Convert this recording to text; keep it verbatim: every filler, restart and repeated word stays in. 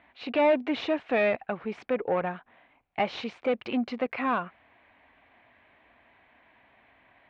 She gave the chauffeur a whispered order as she stepped into the car.